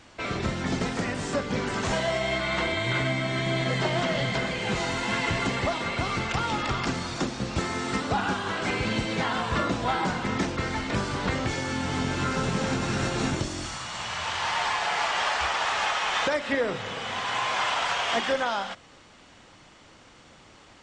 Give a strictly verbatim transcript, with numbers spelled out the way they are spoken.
Thank you. And good night.